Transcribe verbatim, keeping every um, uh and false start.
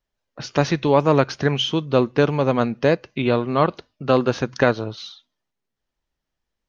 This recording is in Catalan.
Està situada a l'extrem sud del terme de Mentet i al nord del de Setcases.